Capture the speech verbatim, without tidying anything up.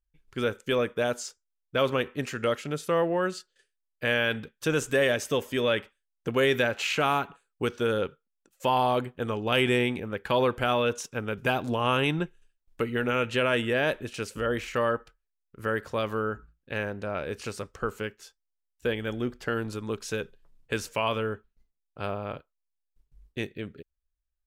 because I feel like that's that was my introduction to Star Wars. And to this day, I still feel like the way that's shot with the fog and the lighting and the color palettes and the, that line, but you're not a Jedi yet. It's just very sharp, very clever, and uh, it's just a perfect thing. And then Luke turns and looks at his father uh, it, it,